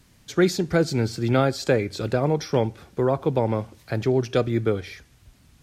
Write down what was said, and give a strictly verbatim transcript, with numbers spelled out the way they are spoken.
Recent presidents of the United States are Donald Trump, Barack Obama, and George W. Bush.